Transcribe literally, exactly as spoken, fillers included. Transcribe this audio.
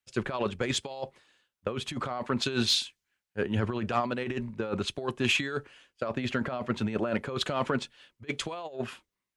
of college baseball. Those two conferences have really dominated the, the sport this year, Southeastern Conference and the Atlantic Coast Conference. Big twelve,